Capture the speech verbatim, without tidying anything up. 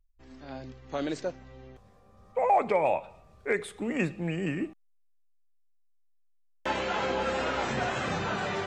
Uh, Prime Minister? Order! Excuse me.